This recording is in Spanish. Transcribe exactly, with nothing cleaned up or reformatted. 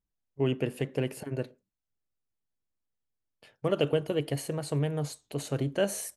Uy, perfecto, Alexander. Bueno, te cuento de que hace más o menos dos horitas